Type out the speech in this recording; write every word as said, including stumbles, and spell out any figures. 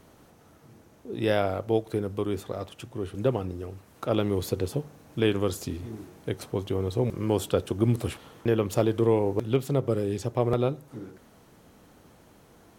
ያ በወቅቱ የነበሩ የሥርዓቱ ችግሮች እንደማንኛውም ቀለም የወሰደ ሰው ለዩኒቨርሲቲ ኤክስፖዝድ የሆነ ሰው መወስዳቸው ግምቶች እኔ ለምሳሌ ድሮ ልብስ ነበር የሰፋ ምናላል